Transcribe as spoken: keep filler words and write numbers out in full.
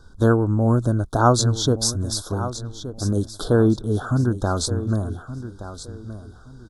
There were more than a thousand ships in this fleet, and they carried a hundred thousand men.